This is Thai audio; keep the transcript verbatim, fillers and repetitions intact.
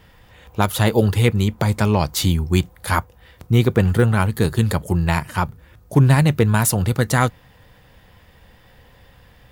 รับใช้องค์เทพนี้ไปตลอดชีวิตครับนี่ก็เป็นเรื่องราวที่เกิดขึ้นกับคุณณะครับคุณณะเนี่ยเป็นม้าทรงเทพเจ้า